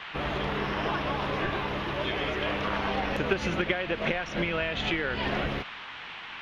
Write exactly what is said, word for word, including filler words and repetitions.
That this is the guy that passed me last year.